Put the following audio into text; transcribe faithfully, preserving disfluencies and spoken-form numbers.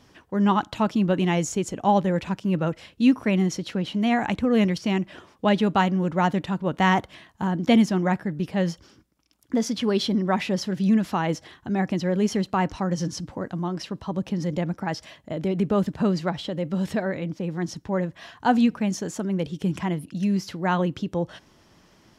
were not talking about the United States at all. They were talking about Ukraine and the situation there. I totally understand why Joe Biden would rather talk about that um, than his own record, because the situation in Russia sort of unifies Americans, or at least there's bipartisan support amongst Republicans and Democrats. Uh, they, they both oppose Russia. They both are in favor and supportive of Ukraine. So it's something that he can kind of use to rally people.